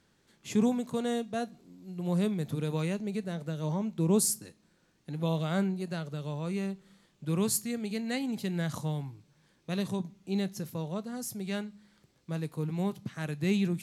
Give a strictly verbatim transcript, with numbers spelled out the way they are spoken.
شروع میکنه. بعد مهمه تو روایت میگه دغدغه هام درسته، یعنی واقعا یه دغدغه های درستیه. میگه نه اینی که نخوام، ولی خب این اتفاقات هست. میگن ملک الموت پرده ای رو